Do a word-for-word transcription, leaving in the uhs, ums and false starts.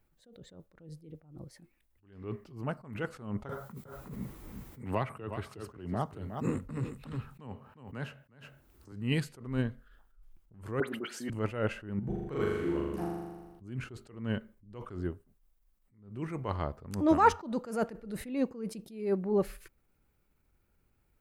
Все то все роздірібанилося. Блін, от з Майклом Джексоном так важко якось це сприймати. Ну, знаєш, з однієї сторони, вроді би світ вважає, що він був педофілом, з іншої сторони, доказів не дуже багато. Ну, ну важко доказати педофілію, коли тільки була